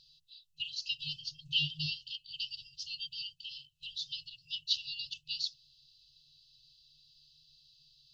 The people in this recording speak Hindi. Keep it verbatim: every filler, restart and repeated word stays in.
फिर उसके बाद इसमें तेल डाल के खड़े गरम मसाला डाल के फिर उसमें अदरक मिर्ची वाला जो पेस्ट